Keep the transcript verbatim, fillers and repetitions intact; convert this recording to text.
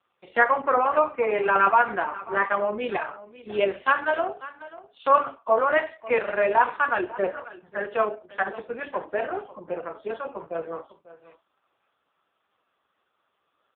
Se ha comprobado que la lavanda, la camomila y el sándalo son olores que relajan al perro. Se han hecho, se han hecho estudios con perros, con perros ansiosos, con perros.